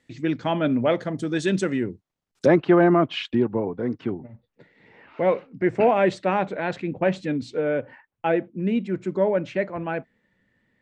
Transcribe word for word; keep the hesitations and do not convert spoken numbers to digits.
Willkommen. Welcome to this interview. Thank you very much, dear Bo. Thank you. Well, before I start asking questions, uh, I need you to go and check on my